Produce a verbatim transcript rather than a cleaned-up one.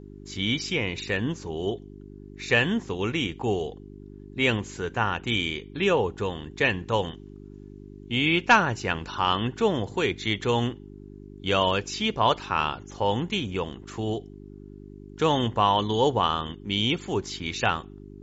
即现神族，神族立故，令此大地六种震动。于大讲堂众会之中，有七宝塔从地涌出，众宝罗网弥覆其上，